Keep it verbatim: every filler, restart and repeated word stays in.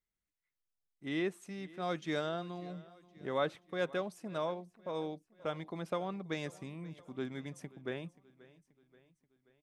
Esse final de ano, eu acho que foi até um sinal para mim começar o ano bem, assim, tipo, dois mil e vinte e cinco bem.